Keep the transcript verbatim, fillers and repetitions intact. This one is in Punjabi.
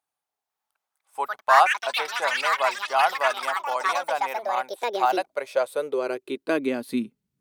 ਫੁੱਟਪਾਥ ਅਤੇ ਝਰਨੇ ਵੱਲ ਜਾਣ ਵਾਲੀਆਂ ਪੌੜੀਆਂ ਦਾ ਨਿਰਮਾਣ ਸਥਾਨਕ ਪ੍ਰਸ਼ਾਸਨ ਦੁਆਰਾ ਕੀਤਾ ਗਿਆ ਸੀ।